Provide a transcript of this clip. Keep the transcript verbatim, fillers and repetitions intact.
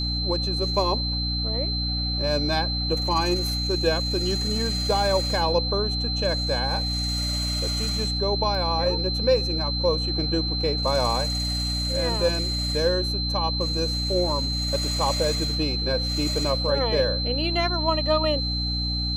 which is a bump. Right. And that defines the depth, and you can use dial calipers to check that. But you just go by eye, and it's amazing how close you can duplicate by eye. Yeah. And then there's the top of this form at the top edge of the bead, and that's deep enough right, right there. And you never want to go in